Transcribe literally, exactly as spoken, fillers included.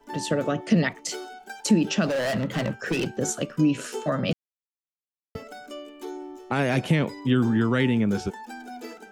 to sort of like connect to each other and kind of create this like reef formation. I, I can't. Your your writing in this